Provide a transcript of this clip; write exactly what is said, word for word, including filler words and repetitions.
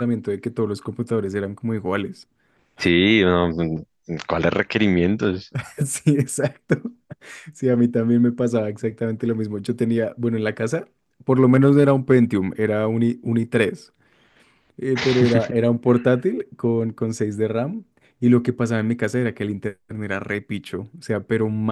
pensamiento de que todos los computadores eran como iguales. Sí, no, mm, ¿cuáles requerimientos? Sí, exacto. Sí, a mí también me pasaba exactamente lo mismo. Yo tenía, bueno, en la casa, por lo menos no era un Pentium, era un, i- un i tres, eh, pero era, era un portátil con, con seis de RAM. Y lo que pasaba en mi casa era que el internet era re picho, o sea, pero